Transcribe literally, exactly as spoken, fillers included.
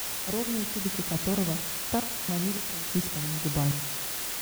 ровные кубики которого так манили пройти своими губами.